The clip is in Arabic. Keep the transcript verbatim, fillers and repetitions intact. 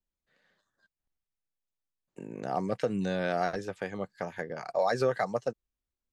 عامة آه، عايز افهمك على حاجة او عايز اقولك عامة.